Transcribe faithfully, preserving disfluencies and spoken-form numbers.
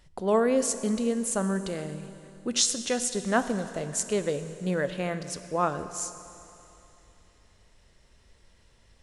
glorious Indian summer day, which suggested nothing of Thanksgiving, near at hand as it was.